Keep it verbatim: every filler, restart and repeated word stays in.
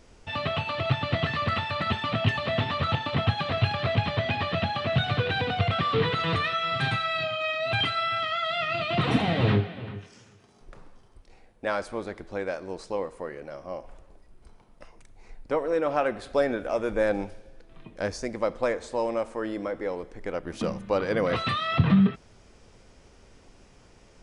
Now I suppose I could play that a little slower for you now, huh? Don't really know how to explain it other than I think if I play it slow enough for you, you might be able to pick it up yourself. But anyway.